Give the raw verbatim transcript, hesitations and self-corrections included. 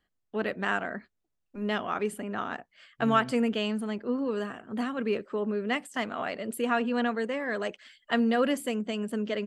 would it matter? No, obviously not. I'm mm. watching the games. I'm like, ooh, that, that would be a cool move next time. Oh, I didn't see how he went over there. Like, I'm noticing things. I'm getting